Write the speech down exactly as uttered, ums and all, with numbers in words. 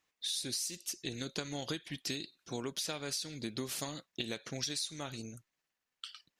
Ce site est notamment réputé pour l'observation des dauphins et la plongée sous-marine.